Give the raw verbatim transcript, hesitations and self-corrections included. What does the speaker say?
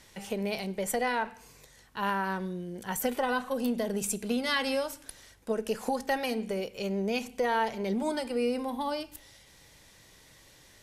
Empezar a, a, a hacer trabajos interdisciplinarios, porque justamente en, esta, en el mundo en que vivimos hoy,